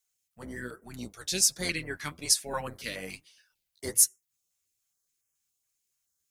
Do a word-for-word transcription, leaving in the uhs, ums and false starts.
when you're when you participate in your company's four oh one K, it's